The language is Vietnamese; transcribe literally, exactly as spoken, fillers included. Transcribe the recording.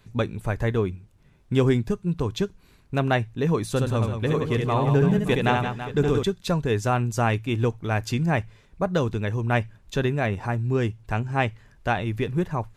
bệnh phải thay đổi nhiều hình thức tổ chức. Năm nay, lễ hội Xuân Hồng, lễ hội hiến máu lớn nhất Việt Nam, được tổ chức trong thời gian dài kỷ lục là chín ngày, bắt đầu từ ngày hôm nay cho đến ngày hai mươi tháng hai tại Viện Huyết học